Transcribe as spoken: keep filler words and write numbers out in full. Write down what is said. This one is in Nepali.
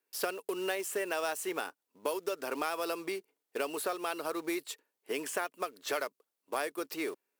सन् उन्नाइस सय नवासीमा बौद्ध धर्मावलम्बी र मुसलमानहरूबीच हिंसात्मक झडप भएको थियो।